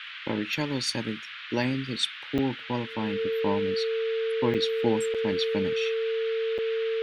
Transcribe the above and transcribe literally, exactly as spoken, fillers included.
Barrichello said it blamed his poor qualifying performance for his fourth place finish.